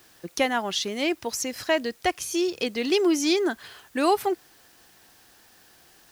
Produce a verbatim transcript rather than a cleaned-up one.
Canard enchaîné pour ses frais de taxi et de limousine. Le haut fonctionnaire